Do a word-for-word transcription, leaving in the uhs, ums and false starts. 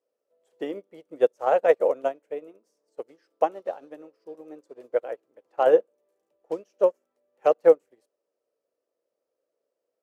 Zudem bieten wir zahlreiche Online-Trainings sowie spannende Anwendungsschulungen zu den Bereichen Metall, Kunststoff, Härte und Fließband.